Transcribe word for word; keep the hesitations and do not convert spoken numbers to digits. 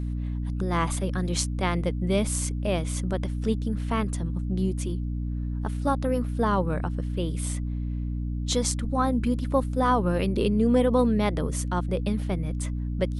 At last I understand that this is but a fleeting phantom of beauty, a fluttering flower of a face, just one beautiful flower in the innumerable meadows of the infinite, but